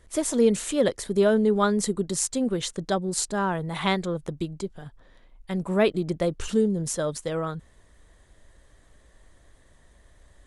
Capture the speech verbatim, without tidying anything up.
Cecily and Felix were the only ones who could distinguish the double star in the handle of the Big Dipper, and greatly did they plume themselves thereon.